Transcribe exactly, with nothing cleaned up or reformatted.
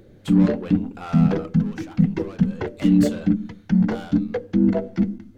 to when uh, Rorschach and Dryberg enter um,